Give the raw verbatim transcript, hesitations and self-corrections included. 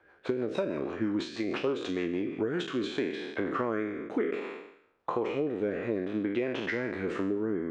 So Nathaniel, who was sitting close to Mamie, rose to his feet and, crying, "Quick!" caught hold of her hand and began to drag her from the room.